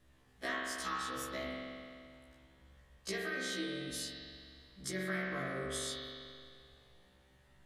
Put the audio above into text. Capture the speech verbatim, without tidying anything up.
That's Tasha's thing. Different shoes, different roads.